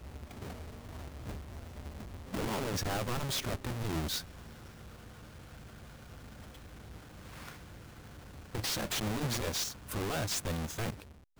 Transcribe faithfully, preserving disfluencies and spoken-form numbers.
You'll always have unobstructed views. Exceptional exists for less than you think.